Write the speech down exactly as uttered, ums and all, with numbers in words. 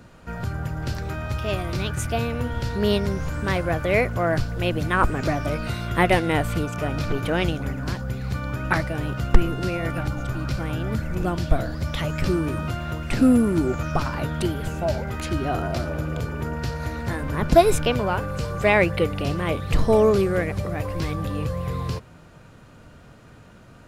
Okay, the next game, me and my brother, or maybe not my brother, I don't know if he's going to be joining or not, are going, we, we are going to be playing Lumber Tycoon two by Defaultio. Um, I play this game a lot. Very good game. I totally re recommend